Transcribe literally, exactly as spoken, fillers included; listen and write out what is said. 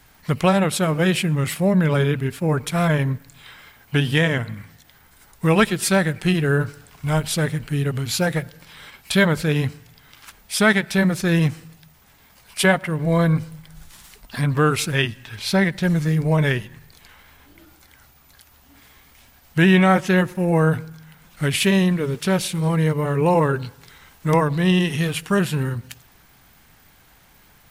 The plan of salvation was formulated before time began. We'll look at Second Peter, not Second Peter, but Second Timothy. Second Timothy chapter one and verse eight. Second Timothy one eight. Be ye not therefore ashamed of the testimony of our Lord, nor me his prisoner,